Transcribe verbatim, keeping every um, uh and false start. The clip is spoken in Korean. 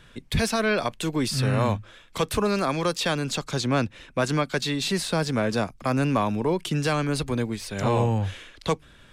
퇴사를 앞두고 있어요. 음. 겉으로는 아무렇지 않은 척하지만 마지막까지 실수하지 말자라는 마음으로 긴장하면서 보내고 있어요. 오. 덕